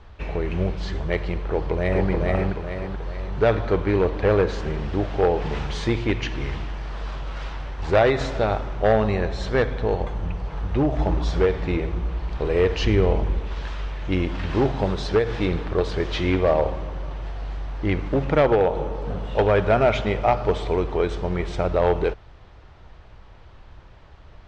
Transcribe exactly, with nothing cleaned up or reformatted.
nekoj muci, u nekim problemima, da li to bilo telesnim, duhovnim, psihičkim, zaista on je sve to Duhom Svetim lečio i Duhom Svetim prosvećivao. I upravo ovaj današnji apostol koji smo mi sada ovdje